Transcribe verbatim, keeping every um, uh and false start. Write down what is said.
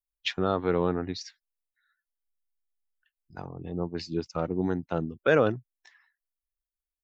hecho nada, pero bueno, listo. La bola, no, pues yo estaba argumentando, pero bueno.